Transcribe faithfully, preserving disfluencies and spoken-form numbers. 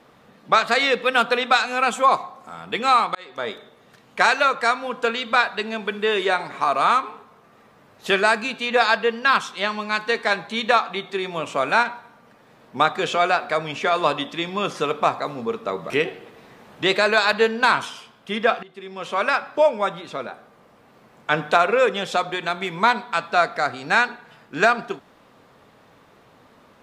Bak saya pernah terlibat dengan rasuah. Ha, dengar baik-baik. Kalau kamu terlibat dengan benda yang haram, selagi tidak ada nas yang mengatakan tidak diterima solat, maka solat kamu insya-Allah diterima selepas kamu bertaubat. Okey. Dia kalau ada nas tidak diterima solat, pun wajib solat. Antaranya sabda Nabi, man atakahinan lam tu